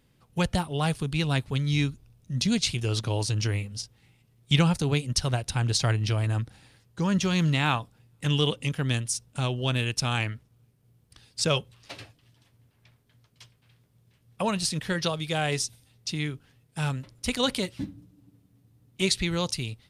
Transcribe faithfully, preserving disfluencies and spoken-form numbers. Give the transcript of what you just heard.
what that life would be like when you do achieve those goals and dreams. You don't have to wait until that time to start enjoying them. Go enjoy them now in little increments, uh, one at a time. So I want to just encourage all of you guys to um, take a look at eXp Realty.